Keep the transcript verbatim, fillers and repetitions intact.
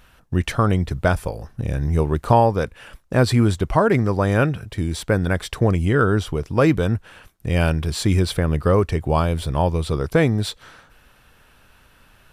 returning to Bethel. And you'll recall that as he was departing the land to spend the next twenty years with Laban and to see his family grow, take wives, and all those other things,